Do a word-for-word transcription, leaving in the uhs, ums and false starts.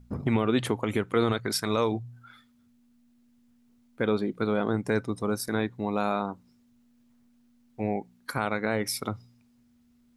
Y mejor dicho, cualquier persona que esté en la U. Pero sí, pues obviamente de tutores tiene ahí como la como carga extra.